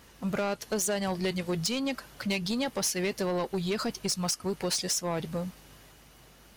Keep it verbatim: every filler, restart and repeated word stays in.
Брат занял для него денег, княгиня посоветовала уехать из Москвы после свадьбы.